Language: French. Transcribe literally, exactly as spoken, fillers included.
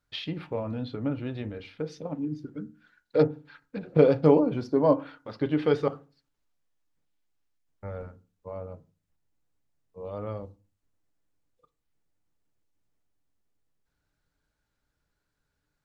Chiffres en une semaine, je lui dis, mais je fais ça en une semaine. Ouais, justement, parce que tu fais ça. Euh, voilà, voilà.